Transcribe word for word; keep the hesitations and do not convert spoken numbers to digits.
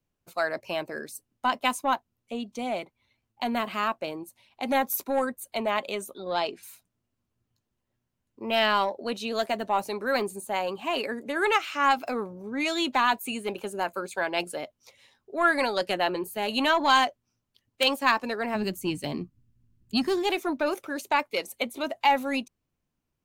Florida Panthers. But guess what? They did. And that happens. And that's sports, and that is life. Now, would you look at the Boston Bruins and saying, hey, they're going to have a really bad season because of that first round exit? Or we're going to look at them and say, you know what? Things happen. They're going to have a good season. You could look at it from both perspectives. It's with every